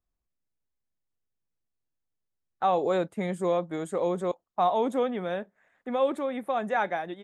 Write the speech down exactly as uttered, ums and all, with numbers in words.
哦，我有听说，比如说欧洲，好像欧洲你们你们欧洲一放假，感觉就一